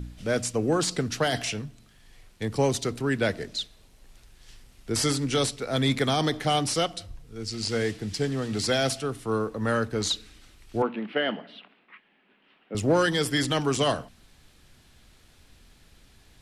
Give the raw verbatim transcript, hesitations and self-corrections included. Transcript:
That's the worst contraction in close to three decades. This isn't just an economic concept. This is a continuing disaster for America's working families. As worrying as these numbers are,